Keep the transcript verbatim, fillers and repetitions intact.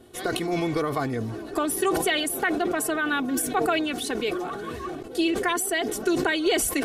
Z takim umundurowaniem. Konstrukcja jest tak dopasowana, abym spokojnie przebiegła. Kilkaset tutaj jest tych